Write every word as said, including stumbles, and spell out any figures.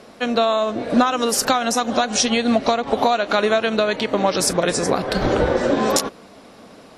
Verujem da, naravno da se kao i na svakom takmičenju idemo korak po korak, ali verujem da ova ekipa može da se bori za zlato.